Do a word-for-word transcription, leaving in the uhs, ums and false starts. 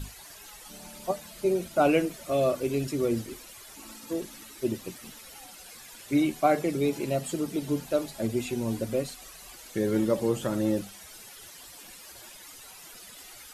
Or think talent uh, agency wisely. So he looked at me. We parted ways in absolutely good terms. I wish him all the best. Farewell का post आने